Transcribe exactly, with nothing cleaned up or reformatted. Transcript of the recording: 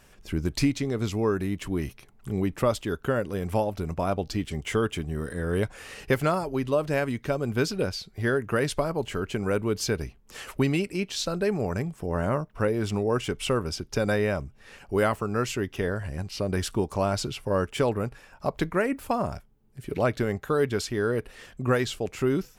through the teaching of His Word each week. And we trust you're currently involved in a Bible-teaching church in your area. If not, we'd love to have you come and visit us here at Grace Bible Church in Redwood City. We meet each Sunday morning for our praise and worship service at ten a.m. We offer nursery care and Sunday school classes for our children up to grade five. If you'd like to encourage us here at Graceful Truth,